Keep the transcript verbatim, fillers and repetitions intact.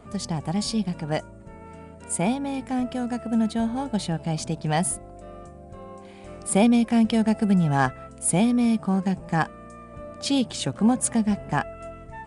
とした新しい学部、生命環境学部の情報をご紹介していきます。生命環境学部には生命工学科、地域食物科学科、